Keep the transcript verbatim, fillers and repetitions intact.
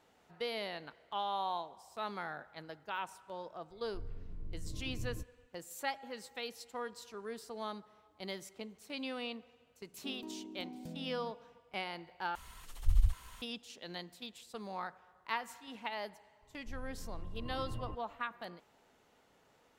been all summer in the Gospel of Luke is Jesus has set his face towards Jerusalem and is continuing to teach and heal and uh, teach and then teach some more as he heads to Jerusalem. He knows what will happen.